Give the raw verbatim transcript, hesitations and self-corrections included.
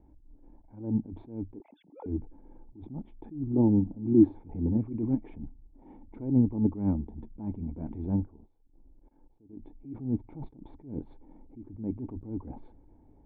Alan observed that his robe was much too long and loose for him in every direction, trailing upon the ground and bagging about his ankles, so that even with trussed-up skirts he could make little progress.